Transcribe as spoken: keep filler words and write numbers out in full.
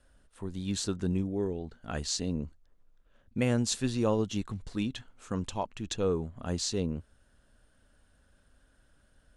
For the use of the new world I sing. Man's physiology complete, from top to toe I sing.